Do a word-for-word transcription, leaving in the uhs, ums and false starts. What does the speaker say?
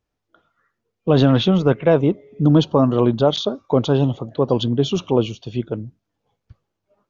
Les generacions de crèdit només poden realitzar-se quan s'hagen efectuat els ingressos que les justifiquen.